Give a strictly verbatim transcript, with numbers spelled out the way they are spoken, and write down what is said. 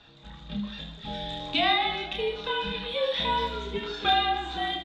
Gatekeeper, you have your breath.